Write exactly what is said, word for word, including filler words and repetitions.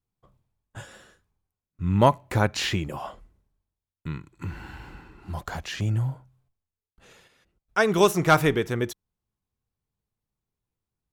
Moccacino. Moccacino? Einen großen Kaffee bitte mit